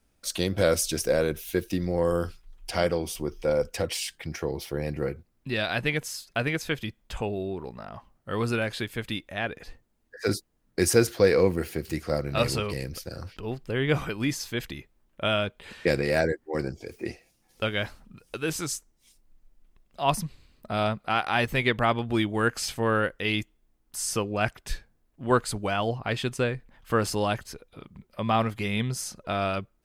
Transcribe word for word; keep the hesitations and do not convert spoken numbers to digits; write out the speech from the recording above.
Game Pass just added fifty more titles with uh, touch controls for Android. Yeah, I think it's I think it's fifty total now, or was it actually fifty added? It says it says play over fifty cloud enabled oh, so, games now. Oh, there you go, at least fifty. Uh, yeah, they added more than fifty. Okay, this is awesome. Uh, I I think it probably works for a select works well, I should say, for a select amount of games. Uh,